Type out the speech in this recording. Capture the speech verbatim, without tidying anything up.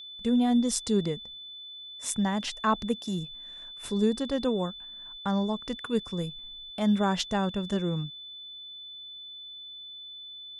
Dunya understood it, snatched up the key, flew to the door, unlocked it quickly, and rushed out of the room.